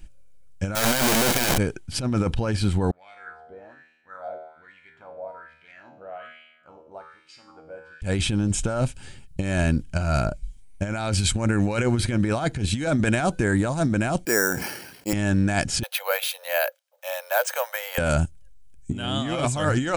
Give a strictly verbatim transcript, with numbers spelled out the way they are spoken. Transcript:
And I remember looking at the, some of the places where water has been, where, I, where you can tell water has been, right? Like some of the vegetation and stuff. And uh, and I was just wondering what it was going to be like, because you haven't been out there. Y'all haven't been out there in that situation yet. And that's going to be uh, no, you're, a hard, you're